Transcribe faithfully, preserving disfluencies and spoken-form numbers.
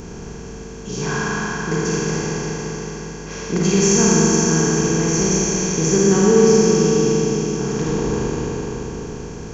Я где-то, где сам не знаю, переносясь из одного измерения в другое.